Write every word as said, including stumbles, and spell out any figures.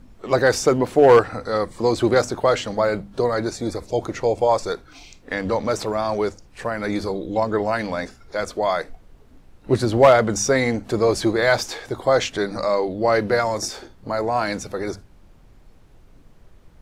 Like I said before, uh, for those who've asked the question, why don't I just use a flow control faucet and don't mess around with trying to use a longer line length? That's why. Which is why I've been saying to those who've asked the question, uh, why balance my lines if I can just